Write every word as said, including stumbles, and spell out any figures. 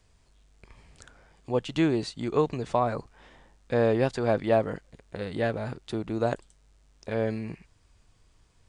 what you do is you open the file. Uh, you have to have Java, uh, Java to do that. Um,